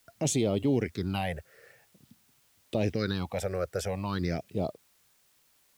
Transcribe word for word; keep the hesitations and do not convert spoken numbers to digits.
asia on juurikin näin. Tai toinen, joka sanoo, että se on noin ja, ja